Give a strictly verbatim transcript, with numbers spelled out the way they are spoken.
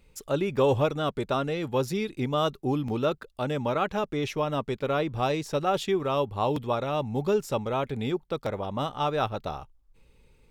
અલી ગૌહરના પિતાને વઝીર ઇમાદ ઉલ મુલ્ક અને મરાઠા પેશવાના પિતરાઈ ભાઈ સદાશિવરાવ ભાઉ દ્વારા મુઘલ સમ્રાટ નિયુક્ત કરવામાં આવ્યા હતા.